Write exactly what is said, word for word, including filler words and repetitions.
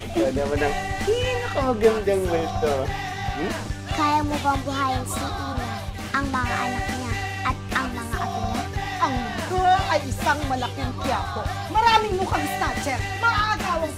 Ito naman ang pinakamagandang multo. Hmm? Kaya mo bang buhayin si Ina, ang mga anak niya, at ang mga apo niya? Ang girl ay isang malaking tiyapo. Maraming mukhang snatcher. Maaagawang